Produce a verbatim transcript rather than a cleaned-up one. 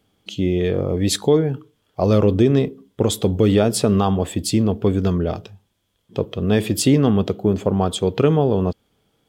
які військові, але родини просто бояться нам офіційно повідомляти. Тобто неофіційно ми таку інформацію отримали, у нас